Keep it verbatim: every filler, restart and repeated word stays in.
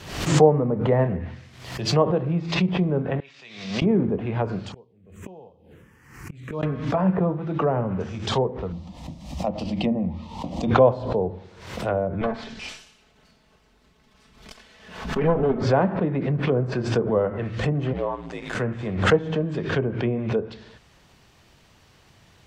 form them again. It's not that he's teaching them anything new that he hasn't taught them before. He's going back over the ground that he taught them at the beginning, the gospel uh, message. We don't know exactly the influences that were impinging on the Corinthian Christians. It could have been that